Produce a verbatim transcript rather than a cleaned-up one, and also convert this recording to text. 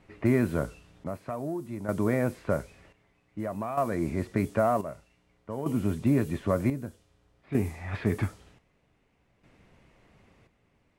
certeza na saúde e na doença e amá-la e respeitá-la todos os dias de sua vida? Sim, aceito.